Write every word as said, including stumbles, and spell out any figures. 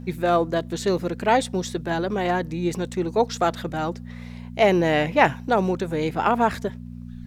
Wel dat we Zilveren Kruis moesten bellen, maar ja, die is natuurlijk ook zwart gebeld. En uh, ja, nou moeten we even afwachten.